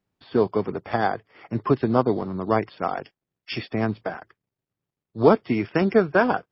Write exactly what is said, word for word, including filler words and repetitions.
silk over the pad and puts another one on the right side. She stands back. "What do you think of that?"